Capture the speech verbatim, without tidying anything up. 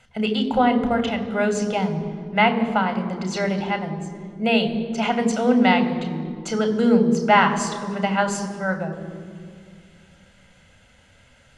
And the equine portent grows again, magnified in the deserted heavens, nay, to heaven's own magnitude, till it looms vast over the house of Virgo.